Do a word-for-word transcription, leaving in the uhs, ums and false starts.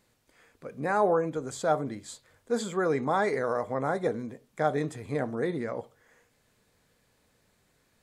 But now we're into the seventies. This is really my era when I get in, got into ham radio.